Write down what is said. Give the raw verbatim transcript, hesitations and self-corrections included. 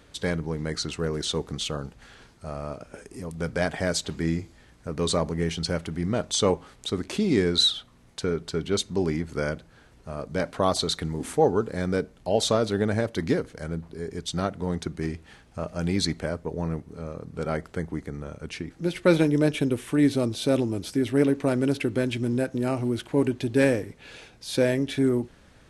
understandably makes Israelis so concerned. Uh, you know, that that has to be, uh, those obligations have to be met. So, so the key is to, to just believe that uh, that process can move forward and that all sides are going to have to give. And it, it's not going to be uh, an easy path, but one uh, that I think we can uh, achieve. Mister President, you mentioned a freeze on settlements. The Israeli Prime Minister Benjamin Netanyahu was quoted today saying to